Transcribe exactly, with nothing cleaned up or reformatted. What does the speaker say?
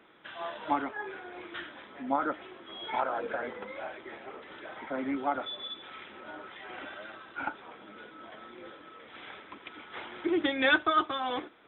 मारो मारो मारो इताई इताई नहीं मारो No.